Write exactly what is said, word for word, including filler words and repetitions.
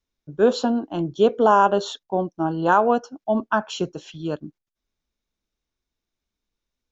Bussen en jipladers komt nei Ljouwert om aksje te fieren.